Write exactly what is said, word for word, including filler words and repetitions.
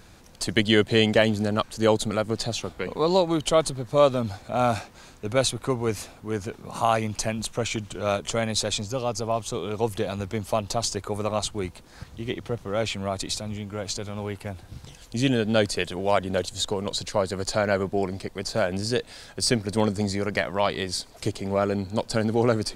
Two big European games and then up to the ultimate level of Test rugby. Well, look, we've tried to prepare them uh, the best we could with with high, intense, pressured uh, training sessions. The lads have absolutely loved it and they've been fantastic over the last week. You get your preparation right, it stands you in great stead on the weekend. New Zealand have noted, or widely noted for scoring lots of tries over turnover ball and kick returns. Is it as simple as one of the things you've got to get right is kicking well and not turning the ball over too